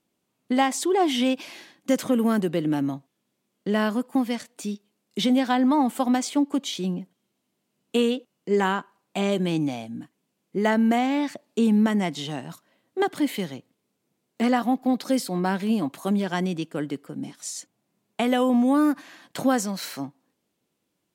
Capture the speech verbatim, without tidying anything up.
l'a soulagée d'être loin de belle-maman, l'a reconvertie, généralement en formation coaching, et la M and M, la mère et manager, ma préférée. Elle a rencontré son mari en première année d'école de commerce. Elle a au moins trois enfants.